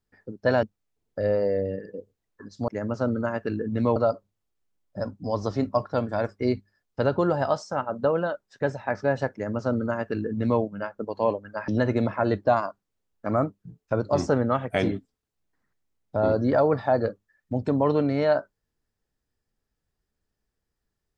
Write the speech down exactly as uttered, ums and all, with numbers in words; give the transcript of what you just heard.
فبالتالي آه، اسمه يعني مثلا من ناحيه النمو ده، آه، موظفين اكتر مش عارف ايه. فده كله هيأثر على الدوله في كذا حاجه، في كذا شكل، يعني مثلا من ناحيه النمو، من ناحيه البطاله، من ناحيه الناتج المحلي بتاعها. تمام. مم. فبتأثر من نواحي حلو. كتير. مم. فدي اول حاجه. ممكن برضو ان هي